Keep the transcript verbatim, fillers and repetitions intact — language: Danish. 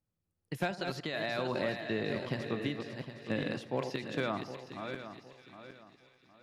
Det første, der sker, er jo, at øh, Kasper Hvidt, øh, sportsdirektør,